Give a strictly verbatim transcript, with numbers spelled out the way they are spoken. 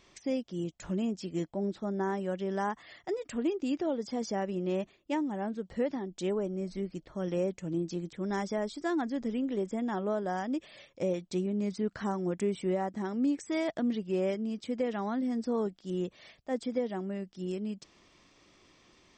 세기 초린지기 공촌나 요리라 아니 초린디도를 차샤비네 양아랑주 표단 제외 내주기 토레 초린지기 조나샤 시장아주 드링글에 제나로라 아니 에 제유내주 강워 주셔야 당 믹세 음리게 니 최대랑원 현소기 다 최대랑물기 니